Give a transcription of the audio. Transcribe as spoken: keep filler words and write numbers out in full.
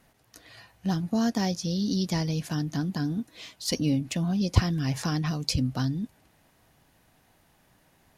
南瓜帶子意大利飯等等，食完仲可以嘆埋飯後甜品